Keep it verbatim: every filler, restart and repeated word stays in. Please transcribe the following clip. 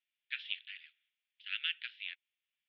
เกษียณได้แล้วสามารถเกษียณ